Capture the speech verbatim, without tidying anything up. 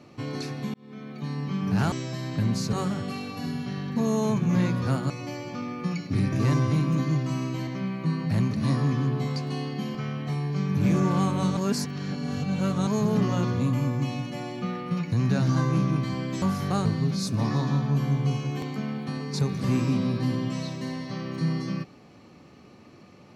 Alpha Omega, beginning and end. You are so loving, and I follow small. So please